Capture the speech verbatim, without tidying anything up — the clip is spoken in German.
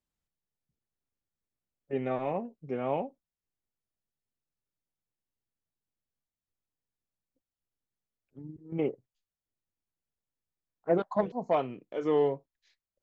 Genau, genau. Nee. Also kommt drauf an. Also